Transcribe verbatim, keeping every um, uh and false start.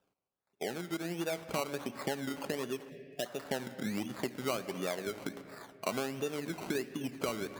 Onun durumu biraz karmaşık. Son bir senedir, hatta son yedi sekiz aydır yani. Ama ondan önce sürekli gitti abi.